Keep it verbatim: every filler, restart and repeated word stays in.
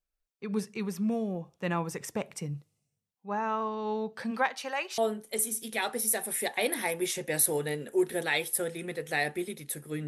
It was it was more than I was expecting. Well, congratulations. Und es ist, ich glaube, es ist einfach für einheimische Personen ultra leicht, so eine Limited Liability zu gründen.